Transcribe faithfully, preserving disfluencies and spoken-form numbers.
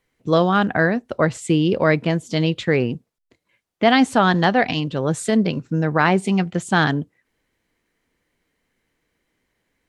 blow on earth or sea or against any tree. Then I saw another angel ascending from the rising of the sun